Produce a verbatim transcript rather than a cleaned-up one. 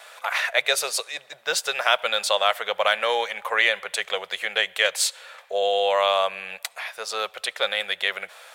I guess it's, it, this didn't happen in South Africa, but I know in Korea in particular with the Hyundai Getz, or um, there's a particular name they gave it.